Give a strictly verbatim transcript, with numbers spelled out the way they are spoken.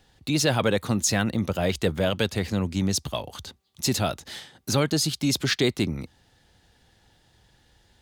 Diese habe der Konzern im Bereich der Werbetechnologie missbraucht. Zitat: Sollte sich dies bestätigen,